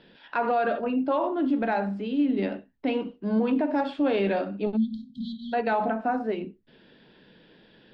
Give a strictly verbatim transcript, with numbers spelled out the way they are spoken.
Agora, o entorno de Brasília tem muita cachoeira e muito legal para fazer.